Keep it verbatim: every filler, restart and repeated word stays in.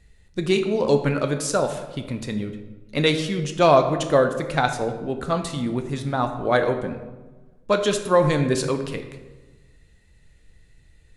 The gate will open of itself, he continued, and a huge dog which guards the castle will come to you with his mouth wide open. But just throw him this oat cake.